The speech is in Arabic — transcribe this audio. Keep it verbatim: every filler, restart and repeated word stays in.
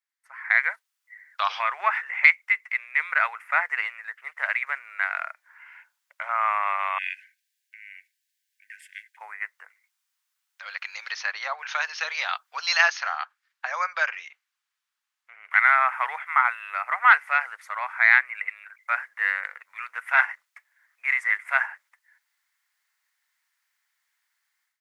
صح حاجة؟ صح. وهروح لحتة النمر او الفهد لان الاتنين تقريبا آه... ده سؤال قوي جدا. اقول لك النمر سريع والفهد سريع، قول لي الاسرع حيوان بري. انا هروح مع ال... هروح مع الفهد بصراحة يعني، لان الفهد بيقولوا ده فهد جري زي الفهد.